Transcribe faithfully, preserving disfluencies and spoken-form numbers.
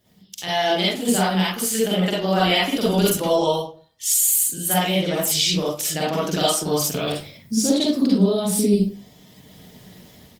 Uh, mňa teda zaujíma, ako ste to metablovali, aké to vôbec bolo zariadovať si život na portugalskom ostrove? V začiatku to bolo asi